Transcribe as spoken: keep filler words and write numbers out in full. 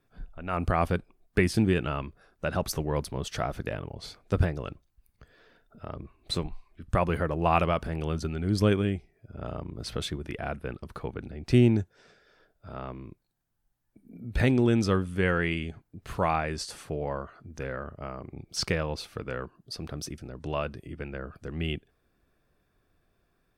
a nonprofit based in Vietnam that helps the world's most trafficked animals, the pangolin. Um, so you've probably heard a lot about pangolins in the news lately, um, especially with the advent of covid nineteen. Um, pangolins are very prized for their um, scales, for their sometimes even their blood, even their, their meat.